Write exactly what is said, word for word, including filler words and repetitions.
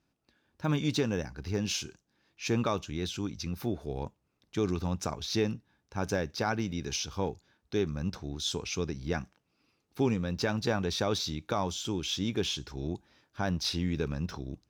他们遇见了两个天使，宣告主耶稣已经复活，就如同早先他在加利利的时候对门徒所说的一样。妇女们将这样的消息告诉十一个使徒和其余的门徒，